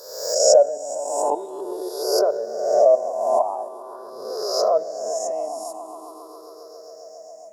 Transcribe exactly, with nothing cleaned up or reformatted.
seven, seven, five. I'll use the same